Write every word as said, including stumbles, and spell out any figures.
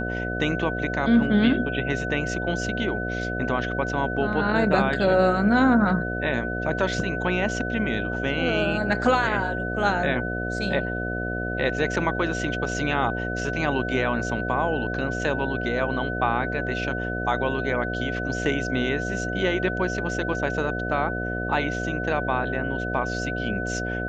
tentou aplicar para um Uhum. visto de residência e conseguiu. Então acho que pode ser uma boa Ai, oportunidade. bacana. É, então assim, conhece primeiro, vem, Bacana, é, claro, é, claro. Sim. é, é, dizer que é uma coisa assim, tipo assim, ah, se você tem aluguel em São Paulo, cancela o aluguel, não paga, deixa, paga o aluguel aqui, fica uns seis meses, e aí depois, se você gostar de se adaptar, aí sim trabalha nos passos seguintes.